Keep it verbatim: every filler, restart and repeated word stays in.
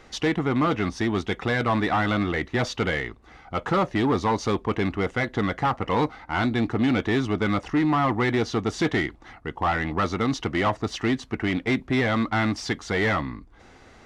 State of emergency was declared on the island late yesterday. A curfew was also put into effect in the capital and in communities within a three-mile radius of the city, requiring residents to be off the streets between eight p m and six a m